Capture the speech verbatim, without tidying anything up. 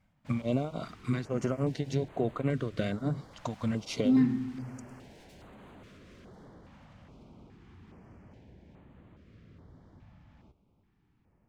मैं ना मैं सोच रहा हूँ कि जो कोकोनट होता है ना, कोकोनट शेल। हम्म।